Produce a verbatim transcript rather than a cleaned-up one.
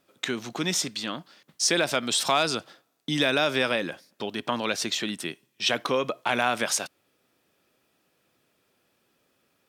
que vous connaissez bien, c'est la fameuse phrase « il alla vers elle » pour dépeindre la sexualité. Jacob alla vers sa femme.